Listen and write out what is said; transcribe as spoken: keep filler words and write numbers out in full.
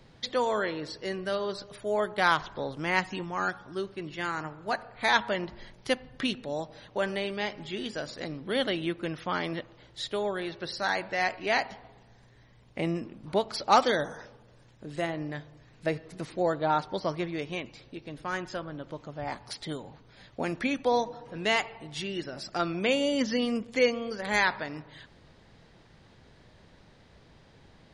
stories in those four Gospels, Matthew, Mark, Luke, and John, of what happened to people when they met Jesus. And really, you can find stories beside that yet in books other than the, the four Gospels. I'll give you a hint. You can find some in the book of Acts, too. When people met Jesus, amazing things happened.